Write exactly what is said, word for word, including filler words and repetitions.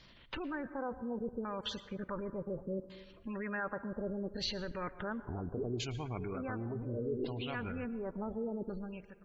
Trudno jest teraz mówić o wszystkich wypowiedziach, jeśli mówimy o takim trybie wyborczym. Ale to pani szefowa była, pani ja, mówi tą żabę. Ja wiem jedno, że ja na pewno nie chcę